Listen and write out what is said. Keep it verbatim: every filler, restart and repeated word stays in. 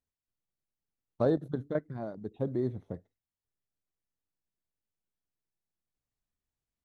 طيب في الفاكهة بتحب ايه في الفاكهة؟